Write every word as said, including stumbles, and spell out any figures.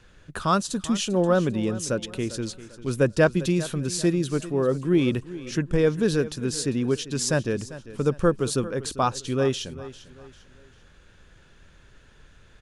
The constitutional remedy in such cases was that deputies from the cities which were agreed should pay a visit to the city which dissented for the purpose of expostulation.